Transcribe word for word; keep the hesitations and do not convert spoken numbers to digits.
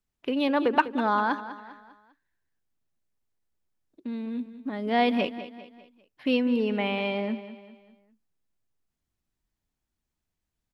Kiểu như nó bị bất ngờ. Ừ, mà ghê thiệt. Phim gì mà